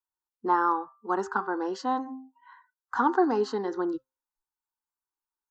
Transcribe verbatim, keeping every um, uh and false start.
Now, what is confirmation? Confirmation is when you